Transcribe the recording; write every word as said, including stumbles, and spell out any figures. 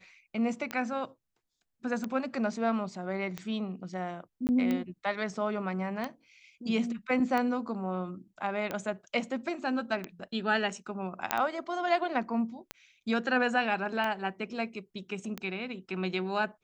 en este caso, pues se supone que nos íbamos a ver el fin, o sea, Ujú, el- tal vez hoy o mañana, y estoy ujú, pensando como, a ver, o sea, estoy pensando tal, igual así como, "Ah, oye, ¿puedo ver algo en la compu?" Y otra vez agarrar la, la tecla que piqué sin querer y que me llevó a